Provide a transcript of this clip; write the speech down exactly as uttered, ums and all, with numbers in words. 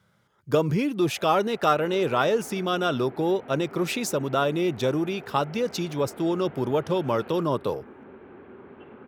ગંભીર દુષ્કાળને કારણે રાયલસીમાના લોકો અને કૃષિ સમુદાયને જરૂરી ખાદ્ય ચીજવસ્તુઓનો પુરવઠો મળતો નહોતો.